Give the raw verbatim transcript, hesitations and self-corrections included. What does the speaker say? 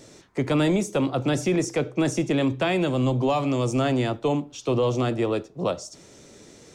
К экономистам относились как к носителям тайного, но главного знания о том, что должна делать власть.